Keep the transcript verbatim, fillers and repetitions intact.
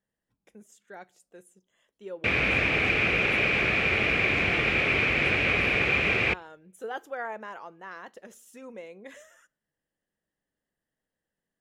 construct this the award. Um, so that's where I'm at on that, assuming